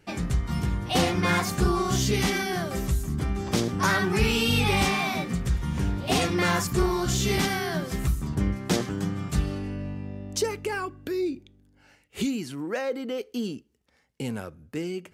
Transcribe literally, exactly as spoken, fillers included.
In my school shoes, I'm reading. In my school shoes. Check out Pete. He's ready to eat in a big